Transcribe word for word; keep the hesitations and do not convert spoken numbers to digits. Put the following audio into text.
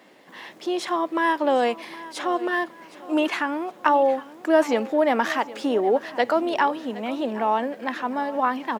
พี่ชอบมากเลยชอบมากมีทั้งเอาเกลือสีชมพูเนี่ยมาขัดผิวแล้วก็มีเอาหินเนี่ยหินร้อนนะคะมาวางที่หน้า